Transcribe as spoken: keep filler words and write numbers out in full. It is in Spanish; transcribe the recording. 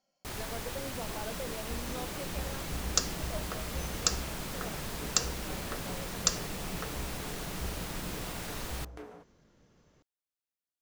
La parte con mi papá lo tenían en un Nokia que era...